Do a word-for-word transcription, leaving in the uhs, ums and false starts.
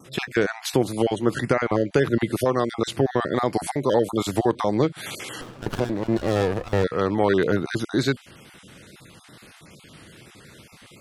checken. En stond vervolgens met gitaar in de hand tegen de microfoon aan. En dan sprongen een aantal vonken over naar zijn voortanden. Gewoon een uh, uh, uh, mooie... Uh, is, is het...